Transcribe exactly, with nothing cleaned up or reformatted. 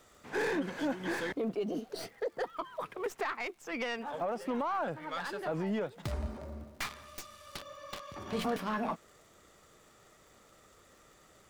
Nehmt ihr die? Oh, du bist der Einzige. Aber das ist normal. Also hier. Ich wollte fragen, ob